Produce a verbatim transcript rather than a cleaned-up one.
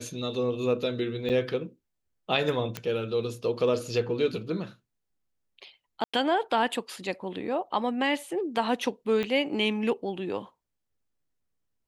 Mersin'le Adana'da zaten birbirine yakın. Aynı mantık herhalde. Orası da o kadar sıcak oluyordur, değil mi? Adana daha çok sıcak oluyor ama Mersin daha çok böyle nemli oluyor.